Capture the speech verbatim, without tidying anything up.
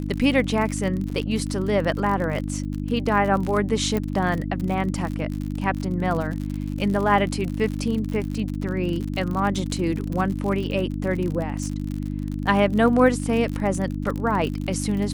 The Peter Jackson that used to live at Lateritz, he died on board the ship Dun of Nantucket, Captain Miller, in the latitude fifteen fifty-three and longitude one forty-eight thirty west. I have no more to say at present, but write as soon as